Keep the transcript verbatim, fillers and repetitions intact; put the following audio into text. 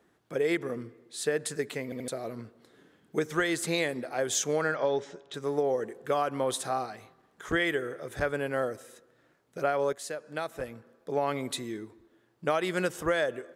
But Abram said to the king of Sodom, with raised hand I have sworn an oath to the Lord, God Most High, creator of heaven and earth, that I will accept nothing belonging to you, not even a thread